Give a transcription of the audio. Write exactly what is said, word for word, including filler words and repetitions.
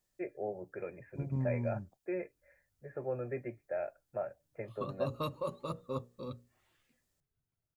で、大袋にする機会があって、で、そこの出てきた、まあ、店頭になって